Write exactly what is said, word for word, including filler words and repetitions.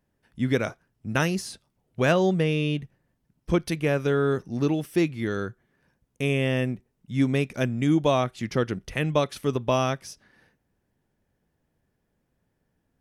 You get a nice, well-made, put-together little figure, and you make a new box. You charge them ten bucks for the box.